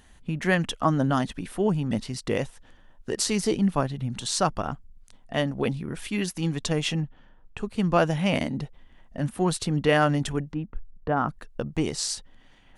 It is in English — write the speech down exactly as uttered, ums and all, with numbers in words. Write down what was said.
He dreamt on the night before he met his death that Caesar invited him to supper, and when he refused the invitation, took him by the hand and forced him down into a deep, dark abyss.